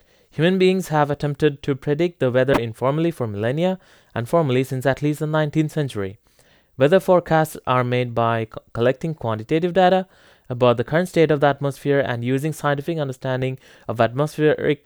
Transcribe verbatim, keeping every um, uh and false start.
Human beings have attempted to predict the weather informally for millennia and formally since at least the nineteenth century. Weather forecasts are made by co- collecting quantitative data about the current state of the atmosphere and using scientific understanding of atmospheric